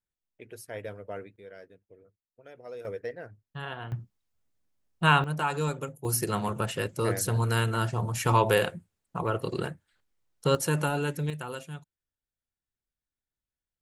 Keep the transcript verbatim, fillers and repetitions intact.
একটু সাইডে আমরা বারবিকিউ এর আয়োজন করলাম, মনে হয় ভালোই হবে, তাই না? হ্যাঁ, হ্যাঁ, আমরা তো আগেও একবার করছিলাম ওর বাসায়, তো হ্যাঁ, হচ্ছে হ্যাঁ। মনে হয় না সমস্যা হবে আবার করলে। তো হচ্ছে তাহলে তুমি তাহলে